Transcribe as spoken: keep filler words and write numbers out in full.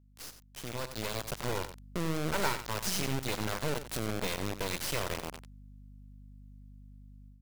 提我一个真好。嗯。啊若心情若好，自然就会少年。